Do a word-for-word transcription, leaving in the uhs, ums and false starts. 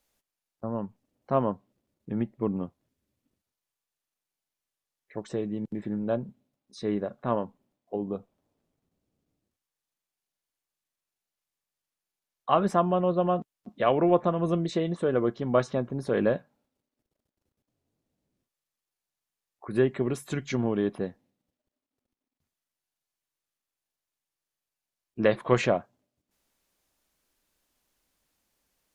Tamam. Tamam. Ümitburnu. Çok sevdiğim bir filmden şeyden. Tamam. Oldu. Abi sen bana o zaman yavru vatanımızın bir şeyini söyle bakayım. Başkentini söyle. Kuzey Kıbrıs Türk Cumhuriyeti. Lefkoşa.